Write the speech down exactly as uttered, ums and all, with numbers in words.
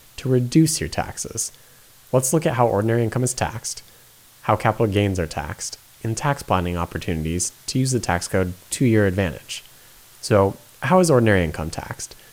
to reduce your taxes. Let's look at how ordinary income is taxed, how capital gains are taxed, and tax planning opportunities to use the tax code to your advantage. So, how is ordinary income taxed?